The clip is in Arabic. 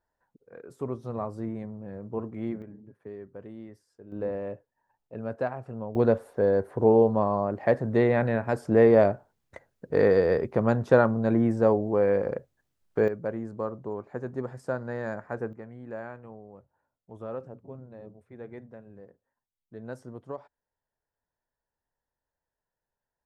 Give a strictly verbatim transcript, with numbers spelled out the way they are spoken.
سور العظيم، برج ايفل في باريس، ال- المتاحف الموجودة في في روما، الحتت دي يعني أنا حاسس إن هي آه، كمان شارع موناليزا وفي باريس برضو. الحتت دي بحسها إن هي حتت جميلة يعني، و- وزيارتها تكون مفيدة جدا ل- للناس اللي بتروح.